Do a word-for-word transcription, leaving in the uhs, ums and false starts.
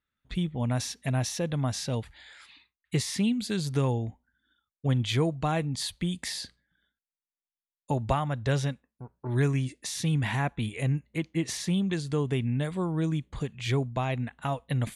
people, and I, and I said to myself, it seems as though when Joe Biden speaks, Obama doesn't really seem happy. And it, it seemed as though they never really put Joe Biden out in the